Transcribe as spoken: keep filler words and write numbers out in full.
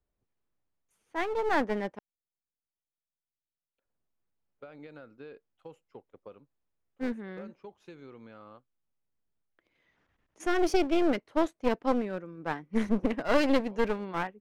Sen genelde ne tarz? Ben genelde tost çok yaparım. Hı Tost hı. ben çok seviyorum ya. Sana bir şey diyeyim mi? Tost yapamıyorum ben. Öyle bir durum var.